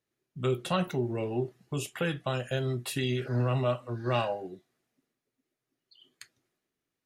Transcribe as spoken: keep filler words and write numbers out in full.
The title role was played by N T Rama Rao.